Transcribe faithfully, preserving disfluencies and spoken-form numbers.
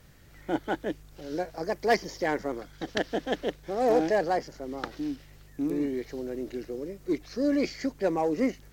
I got the license down from her. I got that license from her. Mm. Mm. It's truly shook the Moses.